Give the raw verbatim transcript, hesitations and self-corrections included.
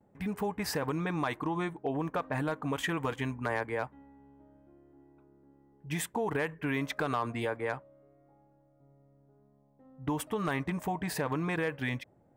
Nineteen forty seven में microwave oven का पहला कमर्शियल वर्जन बनाया गया जिसको रेड रेंज का नाम दिया गया। दोस्तों नाइनटीन फोर्टी सेवन में रेड रेंज